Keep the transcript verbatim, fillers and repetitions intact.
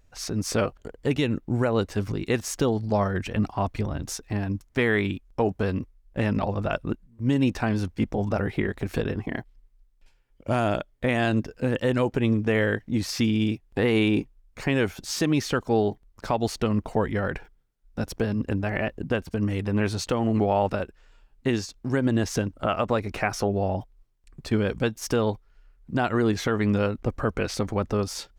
And so, again, relatively, it's still large and opulent and very open and all of that. Many times of people that are here could fit in here. Uh, and uh, an opening there, you see a kind of semicircle cobblestone courtyard that's been in there, that's been made. And there's a stone wall that is reminiscent uh, of like a castle wall to it, but still not really serving the, the purpose of what those